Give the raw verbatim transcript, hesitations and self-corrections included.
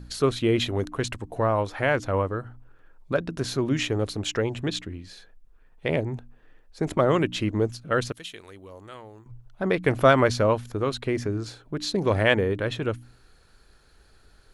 Association with Christopher Quarles has, however, led to the solution of some strange mysteries, and, since my own achievements are sufficiently well known, I may confine myself to those cases which single-handed I should have